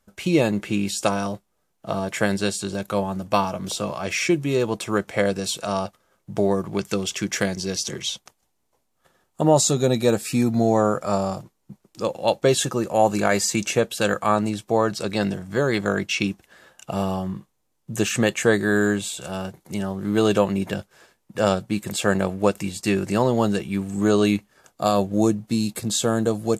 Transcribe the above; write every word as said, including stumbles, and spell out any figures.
P N P style uh, transistors that go on the bottom. So I should be able to repair this uh, board with those two transistors. I'm also going to get a few more, uh, basically all the I C chips that are on these boards. Again, they're very, very cheap. Um, the Schmitt triggers, uh, you know, you really don't need to uh, be concerned of what these do. The only one that you really uh, would be concerned of what